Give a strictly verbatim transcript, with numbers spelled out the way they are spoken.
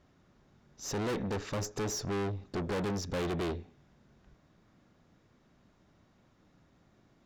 Select the fastest way to Gardens by the Bay.